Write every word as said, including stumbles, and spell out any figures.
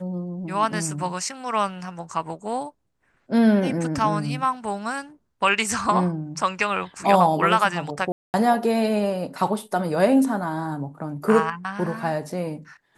음, 음, 요하네스버그 식물원 한번 가보고, 음, 음, 케이프타운 음, 희망봉은 멀리서 음. 전경을 구경하고 어, 멀리서 올라가지는 못할, 가보고. 만약에 가고 싶다면 여행사나 뭐 그런 그룹으로 아, 가야지.